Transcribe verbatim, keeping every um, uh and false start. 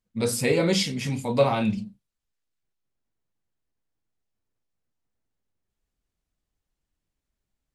بس هي مش مش المفضله عندي.